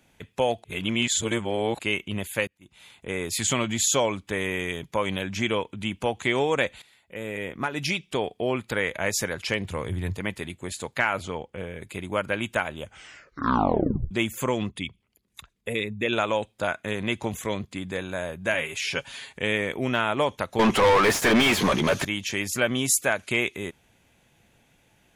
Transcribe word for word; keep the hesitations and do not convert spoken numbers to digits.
Poche Enimi sollevò che in effetti eh, si sono dissolte poi nel giro di poche ore. Eh, ma l'Egitto, oltre a essere al centro evidentemente di questo caso eh, che riguarda l'Italia, dei fronti eh, della lotta eh, nei confronti del Daesh, eh, una lotta contro l'estremismo di matrice islamista che eh,